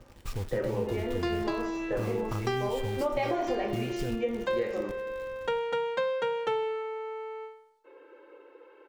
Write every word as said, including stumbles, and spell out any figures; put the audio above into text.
So Tamil, Indian, famous Tamil people. No, Tamil as a language. Indian. Yes.